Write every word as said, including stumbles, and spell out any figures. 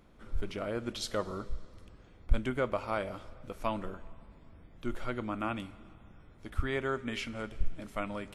Vijaya the discoverer, Panduga Bahaya the founder, Dukhaga Manani the creator of nationhood, and finally